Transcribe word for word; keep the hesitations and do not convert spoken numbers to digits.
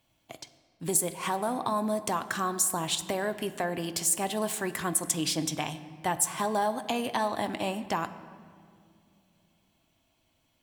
Visit helloalma.com slash therapy thirty to schedule a free consultation today. That's hello, A L M A dot